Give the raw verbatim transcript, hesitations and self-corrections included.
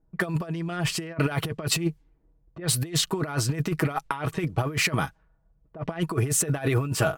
कम्पनीमा सेयर राखेपछि त्यस देशको राजनीतिक र आर्थिक भविष्यमा तपाईको हिस्सेदारी हुन्छ।